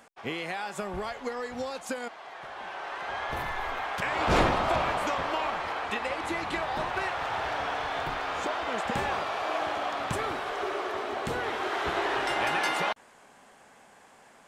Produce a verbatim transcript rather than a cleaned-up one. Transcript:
He has him right where he wants him. A J finds the mark. Did A J get all of it? Shoulders down. Two, three. And that's all.